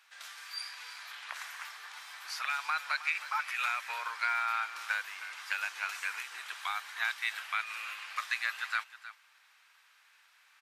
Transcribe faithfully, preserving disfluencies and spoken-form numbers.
Selamat pagi, dilaporkan dari Jalan Kaligawe, ini depannya di depan pertigaan Kecam.